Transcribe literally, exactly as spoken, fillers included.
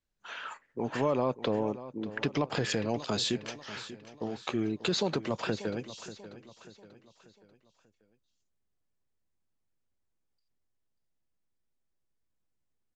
Donc voilà, ton, tes plats préférés en principe. Donc, euh, quels sont tes plats préférés?